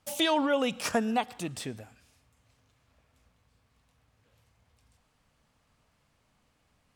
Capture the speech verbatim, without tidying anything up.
feel really connected to them.